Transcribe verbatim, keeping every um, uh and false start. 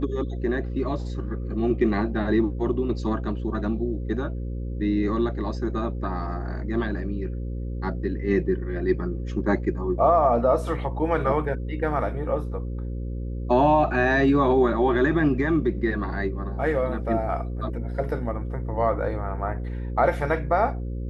بيقول لك هناك في قصر ممكن نعدي عليه برضه نتصور كام صورة جنبه وكده. بيقول لك القصر ده بتاع جامع الأمير عبد القادر غالبا، مش متأكد أوي. اه، ده قصر الحكومة اللي هو جنبيه جامع الأمير قصدك؟ اه ايوه، هو هو غالبا جنب الجامع. ايوه انا ايوه، انا انت فهمت. انت دخلت المعلومتين في بعض. ايوه انا معاك. عارف هناك بقى